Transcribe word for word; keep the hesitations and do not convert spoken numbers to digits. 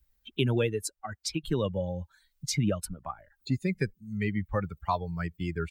in a way that's articulable to the ultimate buyer. Do you think that maybe part of the problem might be there's